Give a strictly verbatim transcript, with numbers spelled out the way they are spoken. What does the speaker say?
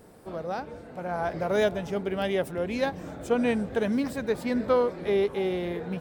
¿verdad? Para la red de atención primaria de Florida. Son en tres mil setecientos eh, eh,